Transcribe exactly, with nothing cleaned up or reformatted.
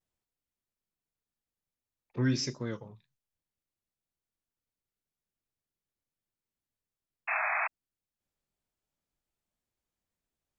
Oui, c'est cohérent.